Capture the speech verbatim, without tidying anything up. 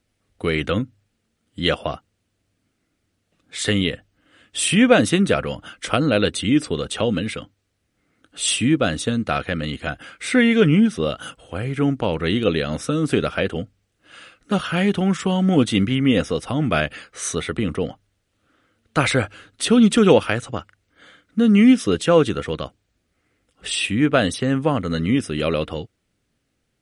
鬼灯，夜话。深夜，徐半仙家中传来了急促的敲门声。徐半仙打开门一看，是一个女子怀中抱着一个两三岁的孩童。那孩童双目紧闭，面色苍白，似是病重啊。大师，求你救救我孩子吧。那女子焦急地说道。徐半仙望着那女子摇摇头。